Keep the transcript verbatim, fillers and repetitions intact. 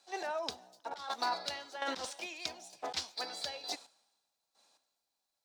You know about my plans and my schemes when I say to